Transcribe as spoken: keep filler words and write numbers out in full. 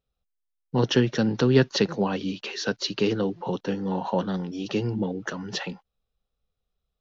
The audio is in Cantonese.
我最近都一直懷疑其實自己老婆對我可能已經無感情